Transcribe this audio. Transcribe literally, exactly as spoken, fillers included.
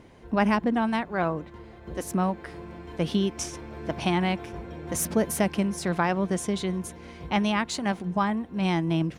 What happened on that road, the smoke, the heat, the panic, the split-second survival decisions, and the action of one man named